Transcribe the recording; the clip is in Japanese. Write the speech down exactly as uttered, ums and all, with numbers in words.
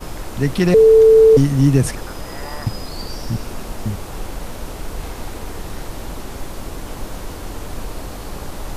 できればいいですけど。